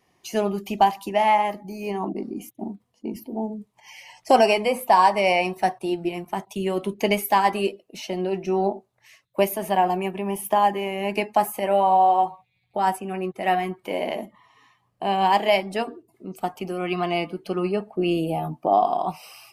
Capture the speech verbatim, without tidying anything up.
Ci sono tutti i parchi verdi, no, bellissimo, sì, stupendo. Solo che d'estate è infattibile, infatti io tutte le estati scendo giù, questa sarà la mia prima estate che passerò quasi non interamente eh, a Reggio, infatti dovrò rimanere tutto luglio qui, è un po'...